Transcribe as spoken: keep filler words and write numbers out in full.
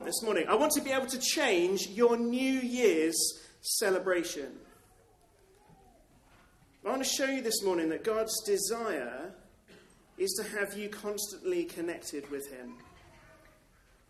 this morning. I want to be able to change your New Year's celebration. I want to show you this morning that God's desire is to have you constantly connected with him.